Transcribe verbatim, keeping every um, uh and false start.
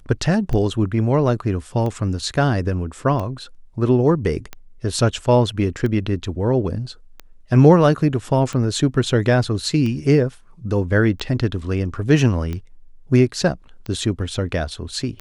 But tadpoles would be more likely to fall from the sky than would frogs, little or big, if such falls be attributed to whirlwinds, and more likely to fall from the Super Sargasso Sea if, though very tentatively and provisionally, we accept the Super Sargasso Sea.